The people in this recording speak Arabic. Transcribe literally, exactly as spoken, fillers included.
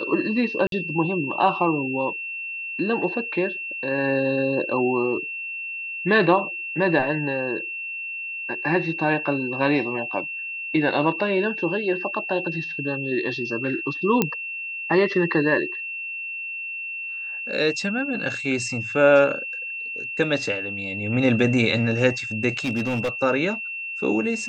لدي سؤال جد مهم آخر، وهو لم أفكر آه، أو ماذا ماذا عن آه، هذه الطريقة الغريبة من قبل. إذا البطارية لم تغير فقط طريقة استخدامنا للأجهزة، بل أسلوب حياتنا كذلك. آه، تماما أخي ياسين، فكما تعلم يعني من البديهي أن الهاتف الذكي بدون بطارية فهو ليس